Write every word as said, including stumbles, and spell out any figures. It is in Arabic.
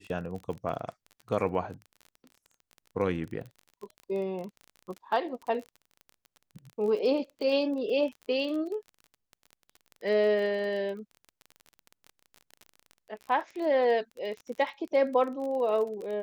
يعني ممكن بجرب واحد قريب يعني. اوكي، طب حلو حلو. وايه تاني ايه تاني آه، حفل افتتاح كتاب برضو او